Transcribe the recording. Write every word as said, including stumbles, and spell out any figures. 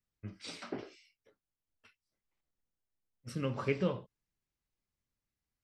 ¿Es un objeto?